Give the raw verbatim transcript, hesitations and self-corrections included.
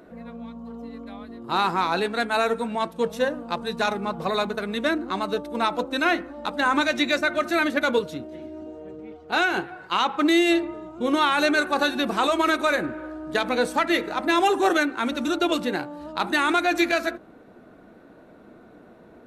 হ্যাঁ হ্যাঁ আলিমরা মেলা রকম মত করছে, আপনি যার মত ভালো লাগবে তাকে নেবেন, আমাদের কোনো আপত্তি নাই। আপনি আমাকে জিজ্ঞাসা করছেন, আমি সেটা বলছি। হ্যাঁ, আপনি কোন আলেমের কথা যদি ভালো মনে করেন যে আপনাকে সঠিক, আপনি আমল করবেন, আমি তো বিরুদ্ধে বলছি না। আপনি আমাকে জিজ্ঞাসা